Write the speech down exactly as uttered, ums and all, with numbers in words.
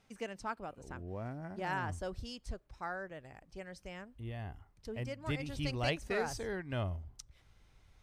he's going to talk about this time. Wow. Yeah, so he took part in it. Do you understand? Yeah. So he and did more did interesting he like things for this us. Or no?